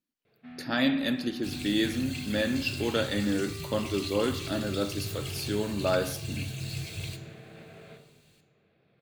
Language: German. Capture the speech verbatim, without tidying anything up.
Kein endliches Wesen, Mensch oder Engel konnte solch eine Satisfaktion leisten.